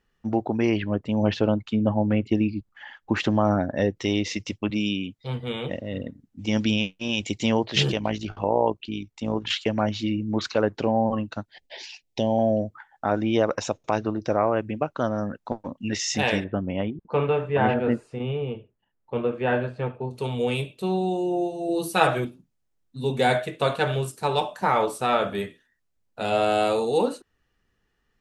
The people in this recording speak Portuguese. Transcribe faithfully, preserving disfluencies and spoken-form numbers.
Boco mesmo, tem um restaurante que normalmente ele costuma é, ter esse tipo de, Uhum. é, de ambiente, tem outros que é mais de rock, tem outros que é mais de música eletrônica. Então, ali a- essa parte do litoral é bem bacana com- nesse sentido É, também. Aí, quando eu ao mesmo viajo tempo, assim, quando eu viajo assim, eu curto muito, sabe, lugar que toque a música local, sabe? Ah,